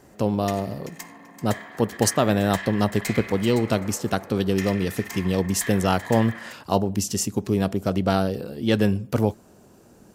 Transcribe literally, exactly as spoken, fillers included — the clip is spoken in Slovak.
tom na, postavené na, tom, na tej kúpe podielu, tak by ste takto vedeli veľmi efektívne obísť ten zákon, alebo by ste si kúpili napríklad iba jeden prvok.